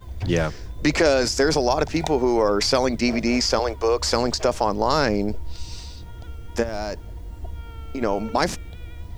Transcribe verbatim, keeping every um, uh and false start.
Yeah. Because there's a lot of people who are selling D V Ds, selling books, selling stuff online that, you know, my